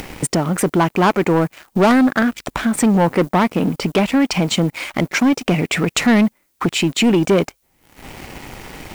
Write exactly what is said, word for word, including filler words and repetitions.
His dogs, a black Labrador, ran after the passing walker barking to get her attention and tried to get her to return, which she duly did.